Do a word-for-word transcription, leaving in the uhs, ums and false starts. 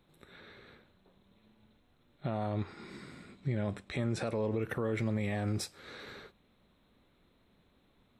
Um, you know, the pins had a little bit of corrosion on the ends.